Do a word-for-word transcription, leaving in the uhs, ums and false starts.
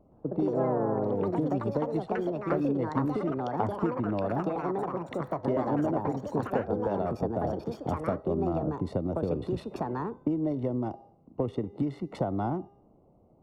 ότι θα κάνει μια κίνηση αυτή την ώρα και έχουμε ένα πολιτικό στόχο πέρα από αυτά της αναθεώρησης. Είναι για να προσελκύσει ξανά